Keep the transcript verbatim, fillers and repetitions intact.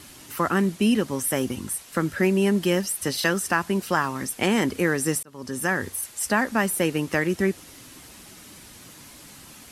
For unbeatable savings, from premium gifts to show-stopping flowers and irresistible desserts, start by saving thirty-three